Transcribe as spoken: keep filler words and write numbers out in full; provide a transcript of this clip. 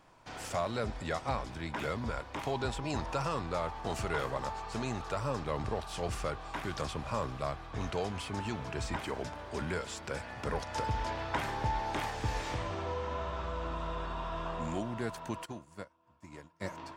Fallen jag aldrig glömmer. Podden som inte handlar om förövarna, som inte handlar om brottsoffer, utan som handlar om de som gjorde sitt jobb och löste brotten. Mordet på Tove, del ett.